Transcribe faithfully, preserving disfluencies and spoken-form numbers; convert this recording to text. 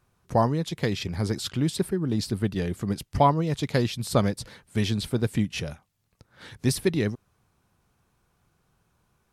Primary Education has exclusively released a video from its Primary Education Summit Visions for the Future. This video